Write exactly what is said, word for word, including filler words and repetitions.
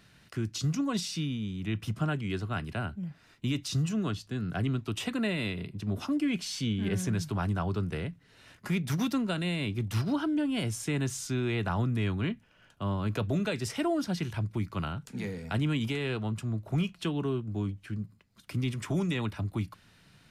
그 진중권 씨를 비판하기 위해서가 아니라 네. 이게 진중권 씨든 아니면 또 최근에 이제 뭐 황교익 씨 음. 에스엔에스도 많이 나오던데 그게 누구든 간에 이게 누구 한 명의 에스엔에스에 나온 내용을 어 그러니까 뭔가 이제 새로운 사실을 담고 있거나 예. 아니면 이게 엄청 뭐 공익적으로 뭐 굉장히 좀 좋은 내용을 담고 있고